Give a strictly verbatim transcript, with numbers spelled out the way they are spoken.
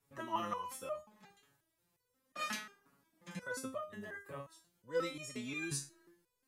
them on and off, though. Press the button and there it goes. Really easy to use.